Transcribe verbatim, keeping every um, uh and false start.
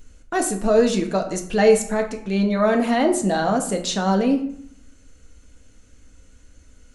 "I suppose you've got this place practically in your own hands now," said Charlie.